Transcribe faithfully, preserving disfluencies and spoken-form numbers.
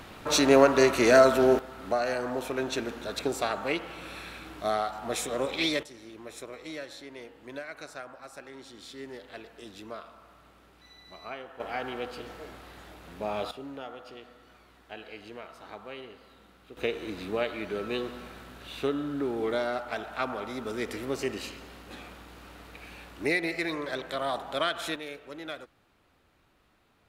shi ne wanda yake ya zo bayan musulunci a cikin sahabbai. mashru'iyyatihi mashru'iyya shine mina aka samu asalin shi shine al-ijma, ba ayat qur'ani bace ba sunna bace, al-ijma sahabbai ne suka yi ijma'i domin sun lura al'amari ba zai tafi ba sai da shi. mene irin al-qira'at qira'at shine wani na da